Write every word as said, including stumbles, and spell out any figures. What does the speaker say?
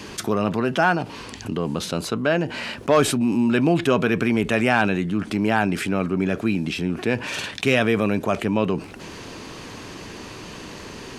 Scuola napoletana, andò abbastanza bene. Poi sulle molte opere prime italiane degli ultimi anni, fino al duemilaquindici, che avevano in qualche modo